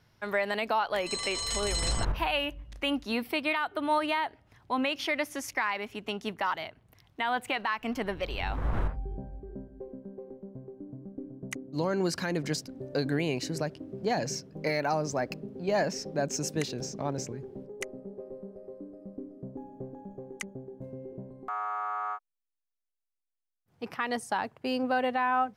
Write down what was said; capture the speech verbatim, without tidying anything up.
Remember, and then I got like, they totally removed that. Hey, think you've figured out the mole yet? Well, make sure to subscribe if you think you've got it. Now let's get back into the video. Lauren was kind of just agreeing. She was like, yes. And I was like, yes, that's suspicious, honestly. It kind of sucked being voted out.